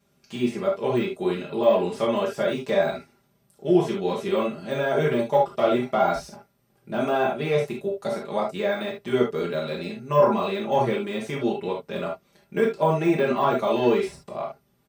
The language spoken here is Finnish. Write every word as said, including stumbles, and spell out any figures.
kiisivät ohi kuin laulun sanoissa ikään. Uusi vuosi on enää yhden koktailin päässä. Nämä viestikukkaset ovat jääneet työpöydälleni normaalien ohjelmien sivutuotteena. Nyt on niiden aika loistaa.